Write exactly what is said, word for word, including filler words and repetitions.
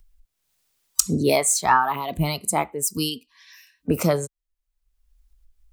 Yes, child, I had a panic attack this week because